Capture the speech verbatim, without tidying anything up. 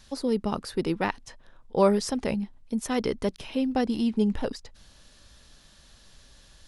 Also a box with a rat, or something, inside it that came by the evening post.